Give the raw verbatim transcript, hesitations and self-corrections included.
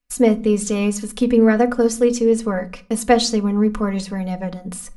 Smith these days was keeping rather closely to his work, especially when reporters were in evidence.